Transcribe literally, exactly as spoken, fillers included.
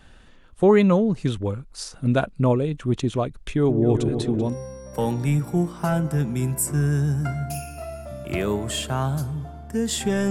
For in all his works, and that knowledge which is like pure water to one. 风里呼喊的名字，忧伤的旋